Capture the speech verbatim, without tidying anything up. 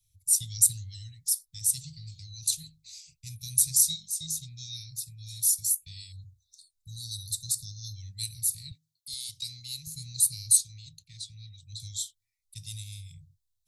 si vas a Nueva York, específicamente a Wall Street. Entonces sí, sí, sin duda, sin duda es este, una de las cosas que debo de volver a hacer. Y también fuimos a Summit, que es uno de los museos que tiene